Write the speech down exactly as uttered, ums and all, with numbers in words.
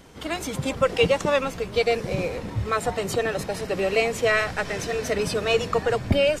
Quiero insistir porque ya sabemos que quieren eh, más atención a los casos de violencia, atención al servicio médico, pero ¿qué es